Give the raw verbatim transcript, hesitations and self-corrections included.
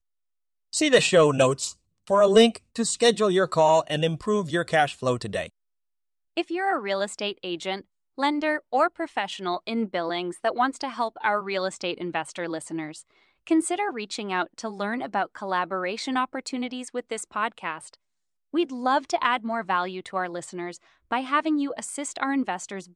See the show notes for a link to schedule your call and improve your cash flow today. If you're a real estate agent, lender, or professional in Billings that wants to help our real estate investor listeners, consider reaching out to learn about collaboration opportunities with this podcast. We'd love to add more value to our listeners by having you assist our investors